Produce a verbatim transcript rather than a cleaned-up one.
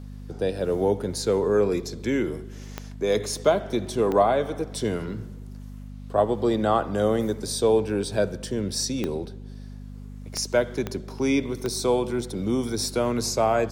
that they had awoken so early to do. They expected to arrive at the tomb, probably not knowing that the soldiers had the tomb sealed, expected to plead with the soldiers to move the stone aside